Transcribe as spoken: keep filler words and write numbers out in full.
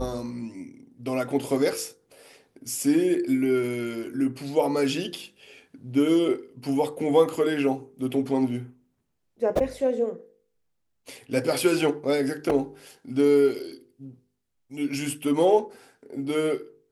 dans la controverse, c'est le, le pouvoir magique de pouvoir convaincre les gens de ton point de vue. De la persuasion. La persuasion, ouais, exactement. De, de- justement, de